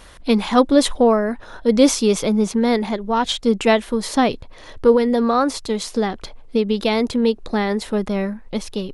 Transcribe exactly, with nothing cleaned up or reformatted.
In helpless horror, Odysseus and his men had watched the dreadful sight, but when the monsters slept, they began to make plans for their escape.